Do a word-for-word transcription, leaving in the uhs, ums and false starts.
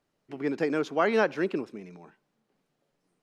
People begin to take notice. Why are you not drinking with me anymore?